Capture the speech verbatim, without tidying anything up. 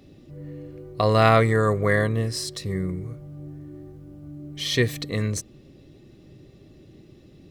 Allow your awareness to shift in